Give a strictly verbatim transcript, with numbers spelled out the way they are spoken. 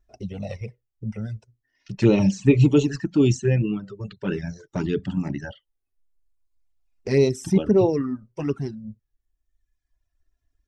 y yo la dejé, simplemente. ¿Qué qué tipo sientes que tuviste en algún momento con tu pareja ese fallo de personalizar Eh, tu sí, cuerpo? pero l- por lo que